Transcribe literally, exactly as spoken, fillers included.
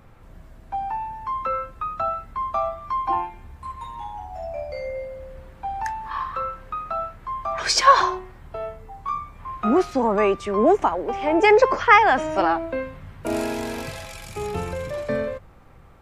陆笑，无所畏惧，无法无天，简直快乐死了。